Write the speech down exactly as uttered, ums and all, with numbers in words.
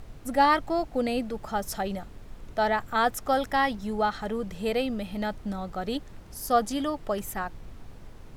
रोजगारको कुनै दुःख छैन, तर आजकलका युवाहरू धेरै मेहनत नगरी सजिलो पैसा